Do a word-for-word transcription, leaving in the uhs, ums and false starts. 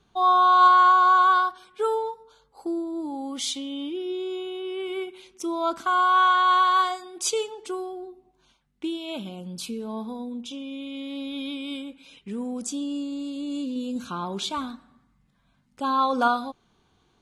花如虎视，坐看青竹变琼枝。如今好上高楼。